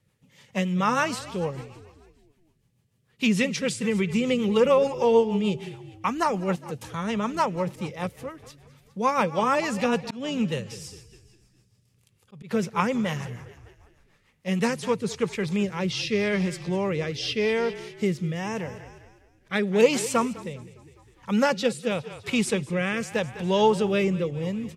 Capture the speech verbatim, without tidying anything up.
and my story. He's interested in redeeming little old me. I'm not worth the time. I'm not worth the effort. Why? Why is God doing this? Because I matter. And that's what the scriptures mean. I share his glory. I share his matter. I weigh something. I'm not just a piece of grass that blows away in the wind.